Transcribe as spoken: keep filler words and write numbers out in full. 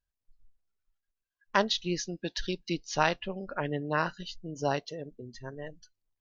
Anschließend betrieb die Zeitung eine Nachrichtenseite im Internet.